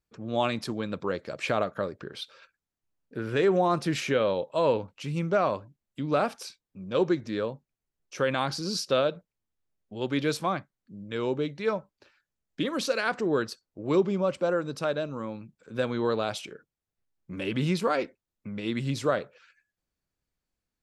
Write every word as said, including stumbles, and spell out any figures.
wanting to win the breakup. Shout out Carly Pierce. They want to show, oh, Jaheim Bell, you left? No big deal. Trey Knox is a stud. We'll be just fine. No big deal. Beamer said afterwards, we'll be much better in the tight end room than we were last year. Maybe he's right. Maybe he's right.